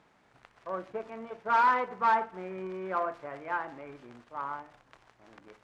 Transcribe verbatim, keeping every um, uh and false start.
Oh, chicken, you tried to bite me, oh, I tell you I made him fly. And get